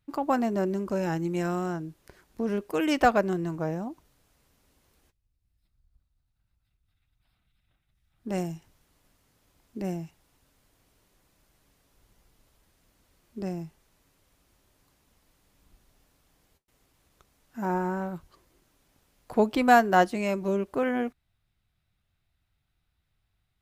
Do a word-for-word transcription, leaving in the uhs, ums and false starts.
한꺼번에 넣는 거예요? 아니면 물을 끓이다가 넣는 거예요? 네, 네, 네. 아, 고기만 나중에 물 끓,